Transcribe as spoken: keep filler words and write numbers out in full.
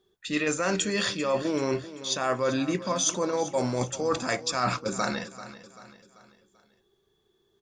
پیرزن توی خیابون شلوار لیپاش کنه و با موتور تک چرخ بزنه.